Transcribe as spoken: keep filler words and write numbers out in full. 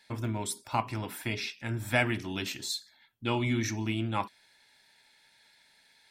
of the most popular fish and very delicious, though usually not